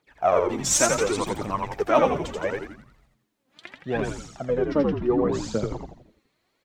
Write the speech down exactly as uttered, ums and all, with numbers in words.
uh, being centers of economic development, right? Yes, I mean, I try to be always uh,